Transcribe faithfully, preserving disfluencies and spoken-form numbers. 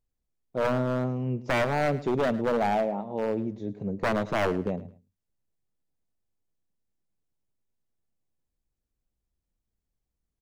嗯，早上九点多来，然后一直可能干到下午五点。